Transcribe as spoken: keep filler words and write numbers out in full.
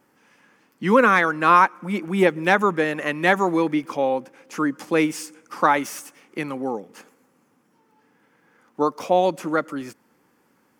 You and I are not, we, we have never been and never will be called to replace Christ in the world. We're called to represent